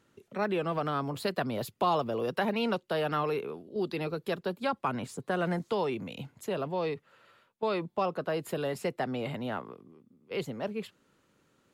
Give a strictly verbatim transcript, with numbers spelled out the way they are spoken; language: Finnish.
Radio Novan aamun setämiespalvelu. Ja tähän innoittajana oli uutinen, joka kertoi, että Japanissa tällainen toimii. Siellä voi, voi palkata itselleen setämiehen ja esimerkiksi